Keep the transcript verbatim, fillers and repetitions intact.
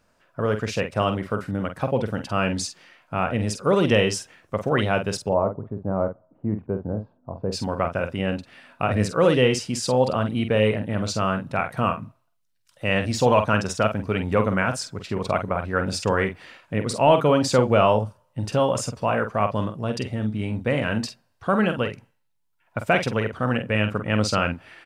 I really appreciate Kellen. We've heard from him a couple different times uh, in his early days before he had this blog, which is now a huge business. I'll say some more about that at the end. Uh, in his early days, he sold on eBay and Amazon dot com. And he sold all kinds of stuff, including yoga mats, which he will talk about here in the story. And it was all going so well until a supplier problem led to him being banned permanently. Effectively, a permanent ban from Amazon